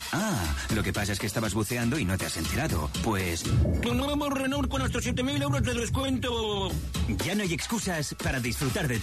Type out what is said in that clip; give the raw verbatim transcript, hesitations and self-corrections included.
Ah, lo que pasa es que estabas buceando y no te has enterado. Pues... Renault con hasta siete mil euros de descuento. Ya no hay excusas para disfrutar de